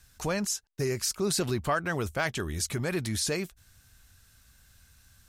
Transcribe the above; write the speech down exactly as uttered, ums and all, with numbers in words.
Quince, they exclusively partner with factories committed to safe,